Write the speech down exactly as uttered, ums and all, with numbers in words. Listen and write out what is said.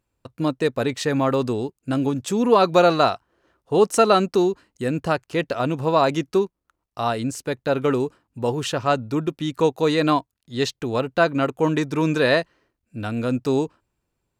ಮತ್ಮತ್ತೆ ಪರೀಕ್ಷೆ ಮಾಡೋದು ನಂಗೊಂಚೂರೂ ಆಗ್ಬರಲ್ಲ. ಹೋದ್ಸಲ ಅಂತೂ ಎಂಥ ಕೆಟ್ಟ್ ಅನುಭವ ಆಗಿತ್ತು. ಆ ಇನ್ಸ್ಪೆಕ್ಟರ್ಗಳು ಬಹುಶಃ ದುಡ್ಡ್ ಪೀಕೋಕೋ ಏನೋ ಎಷ್ಟ್ ಒರ್ಟಾಗ್ ನಡ್ಕೊಂಡಿದ್ರೂಂದ್ರೆ ನಂಗಂತೂ